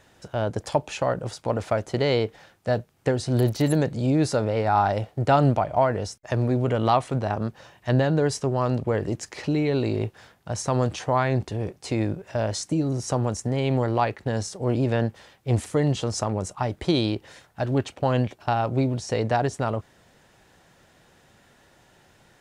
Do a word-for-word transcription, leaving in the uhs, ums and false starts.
uh, the top chart of Spotify today, that there's a legitimate use of A I done by artists, and we would allow for them. And then there's the one where it's clearly uh, someone trying to, to uh, steal someone's name or likeness, or even infringe on someone's I P, at which point uh, we would say that is not okay.